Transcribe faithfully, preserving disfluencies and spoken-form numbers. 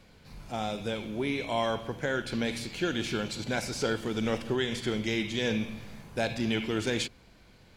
uh, that we are prepared to make security assurances necessary for the North Koreans to engage in that denuclearization.